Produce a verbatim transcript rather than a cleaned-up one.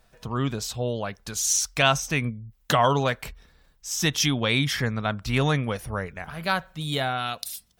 through this whole like disgusting garlic situation that I'm dealing with right now. I got the uh,